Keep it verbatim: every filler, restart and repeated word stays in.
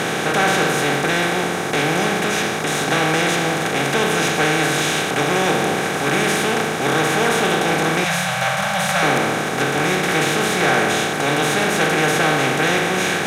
A taxa de desemprego em muitos, se não mesmo em todos os países do globo. Por isso, o reforço do compromisso na promoção de políticas sociais conducentes à criação de empregos